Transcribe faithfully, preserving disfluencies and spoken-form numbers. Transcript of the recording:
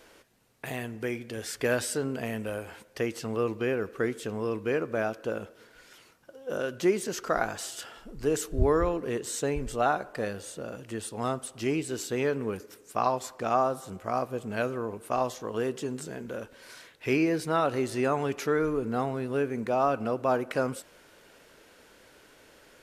and be discussing and uh, teaching a little bit or preaching a little bit about uh, uh, Jesus Christ. This world, it seems like, as uh, just lumps Jesus in with false gods and prophets and other false religions, and uh, he is not. He's the only true and only living God. Nobody comes